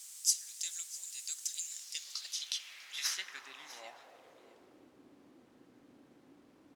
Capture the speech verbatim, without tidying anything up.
le développement des doctrines démocratiques du siècle des Lumières.